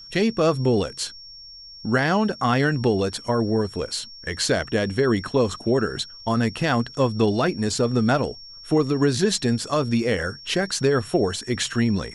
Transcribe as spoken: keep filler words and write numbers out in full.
Shape of bullets. Round iron bullets are worthless, except at very close quarters, on account of the lightness of the metal, for the resistance of the air checks their force extremely.